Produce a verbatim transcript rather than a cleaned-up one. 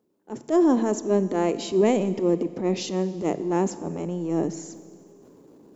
After her husband died, she went into a depression that lasted for many years.